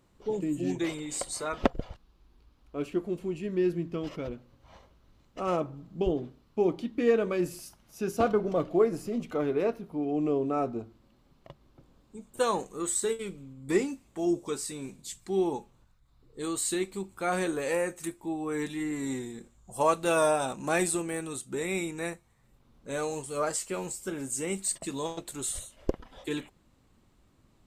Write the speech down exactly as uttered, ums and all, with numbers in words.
confundem Entendi. isso, sabe? Acho que eu confundi mesmo então, cara. Ah, bom, pô, que pena, mas você sabe alguma coisa assim de carro elétrico ou não, nada? Então, eu sei bem pouco, assim, tipo, eu sei que o carro elétrico, ele roda mais ou menos bem, né? É uns, eu acho que é uns trezentos quilômetros que ele